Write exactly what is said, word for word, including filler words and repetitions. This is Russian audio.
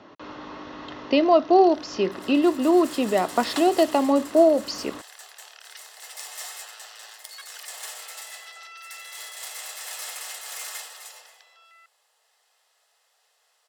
Ты мой пупсик, и люблю тебя, пошлет это мой пупсик.